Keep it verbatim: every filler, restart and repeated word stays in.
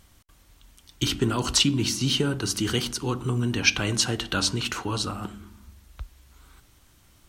Ich bin auch ziemlich sicher, dass die Rechtsordnungen der Steinzeit das nicht vorsahen.